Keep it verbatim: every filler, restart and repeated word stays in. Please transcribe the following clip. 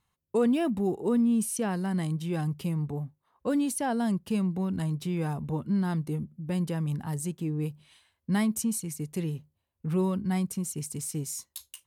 Onye bụ onyeisiala Naịjirịa nke mbụ? Onyeisiala nke mbụ Naịjirịa bụ Nnamdi Benjamin Azikiwe (nineteen sixty-three - nineteen sixty-six).